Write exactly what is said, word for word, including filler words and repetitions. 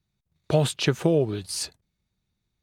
Posture forwards.